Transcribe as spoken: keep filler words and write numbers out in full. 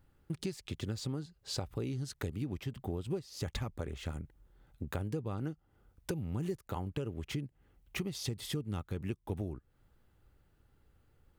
کس کچنس منٛز صفٲیی ہنٛز کمی وچھتھ گوس بہٕ سیٹھاہ پریشان۔ گندٕ بانہٕ تہٕ ملٕتۍ کاؤنٹر وٕچھنۍ چھ مےٚ سیٚد سیوٚد ناقابل قبول۔